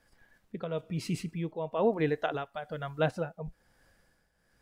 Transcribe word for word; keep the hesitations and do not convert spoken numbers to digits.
Tapi kalau P C C P U kurang power boleh letak lapan atau enam belas lah.